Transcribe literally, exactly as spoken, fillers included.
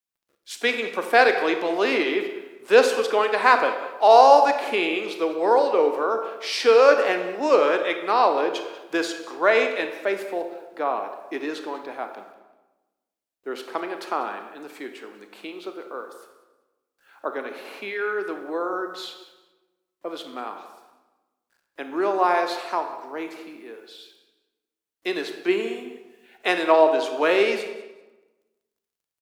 speaking prophetically, believed this was going to happen. All the kings the world over should and would acknowledge this great and faithful God. It is going to happen. There's coming a time in the future when the kings of the earth are going to hear the words of his mouth and realize how great he is in his being and in all of his ways.